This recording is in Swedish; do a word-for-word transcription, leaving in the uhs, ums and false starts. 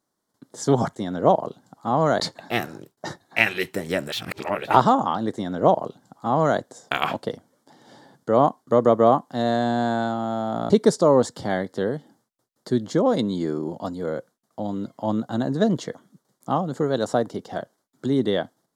Svårt general. All right. En, en liten general. Aha, en liten general. All right. Ja. Okej. Okay. Bra, bra, bra, bra. Uh, pick a Star Wars character to join you on your on on an adventure. Ja, nu får du välja sidekick här. Blir det